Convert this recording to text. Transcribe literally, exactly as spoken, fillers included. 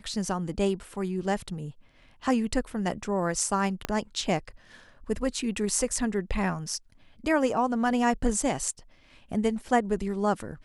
actions on the day before you left me, how you took from that drawer a signed blank check with which you drew six hundred pounds, nearly all the money I possessed, and then fled with your lover,